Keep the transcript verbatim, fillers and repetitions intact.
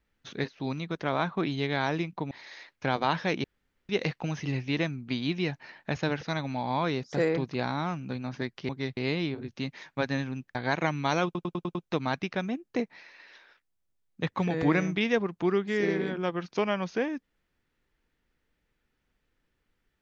Es su único trabajo y llega alguien como trabaja y es como si les diera envidia a esa persona como, oye, está Sí, estudiando y no sé qué, como que "Ey, hoy tie- va a tener un, te agarran mal auto- automáticamente. Es como pura sí, envidia por puro que sí. la persona, no sé,